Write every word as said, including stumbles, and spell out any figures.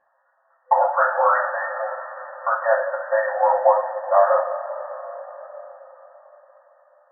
corporate orientation, forget the day or work startup.